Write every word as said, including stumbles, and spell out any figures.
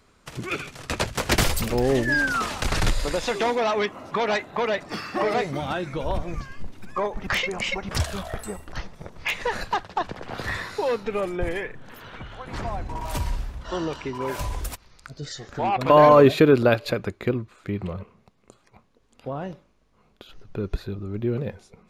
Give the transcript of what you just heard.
Oh. But there's a dog go that way. Go right, go right, go right. Oh my god. Go. Pick me up, buddy, pick me up, pick me up. What the hell? Unlucky, boy. Oh, you should have left check the kill feed, man. Why? Just the purpose of the video, innit?